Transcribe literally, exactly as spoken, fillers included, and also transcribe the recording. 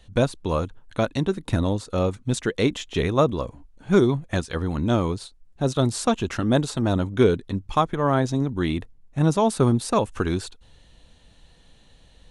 Best Blood got into the kennels of Mister H J Ludlow, who, as everyone knows, has done such a tremendous amount of good in popularizing the breed and has also himself produced